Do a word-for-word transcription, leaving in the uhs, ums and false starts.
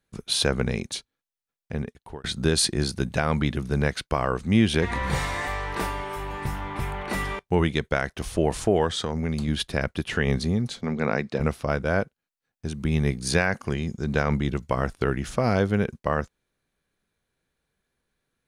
seven eighths. And of course, this is the downbeat of the next bar of music, where we get back to four four. So I'm going to use tab to transient, and I'm going to identify that as being exactly the downbeat of bar thirty-five, and at bar